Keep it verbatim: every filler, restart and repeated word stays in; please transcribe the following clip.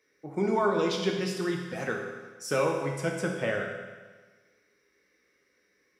Who knew our relationship history better? So we took to Pear.